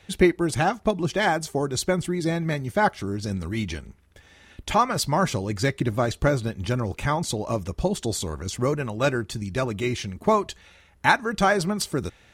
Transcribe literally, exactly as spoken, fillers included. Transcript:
Newspapers have published ads for dispensaries and manufacturers in the region. Thomas Marshall, Executive Vice President and General Counsel of the Postal Service, wrote in a letter to the delegation, quote, "Advertisements for the